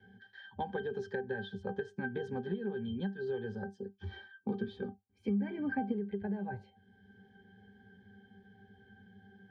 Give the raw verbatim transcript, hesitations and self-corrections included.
он пойдет искать дальше. Соответственно, без моделирования нет визуализации. Вот и все. Всегда ли вы хотели преподавать?